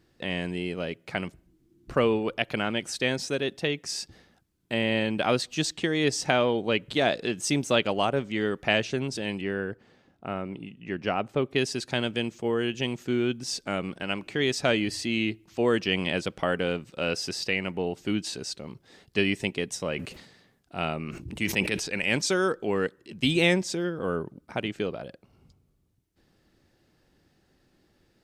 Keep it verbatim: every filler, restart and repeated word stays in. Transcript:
and the like kind of pro-economic stance that it takes. And I was just curious how, like, yeah, it seems like a lot of your passions and your um, your job focus is kind of in foraging foods. Um, and I'm curious how you see foraging as a part of a sustainable food system. Do you think it's like, um, do you think it's an answer or the answer, or how do you feel about it?